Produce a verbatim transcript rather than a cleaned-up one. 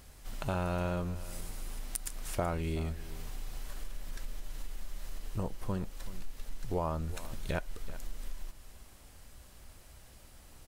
um, value zero point one, yep.